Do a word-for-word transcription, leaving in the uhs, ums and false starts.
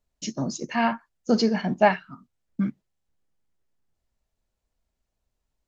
些东西，他做这个很在行。嗯。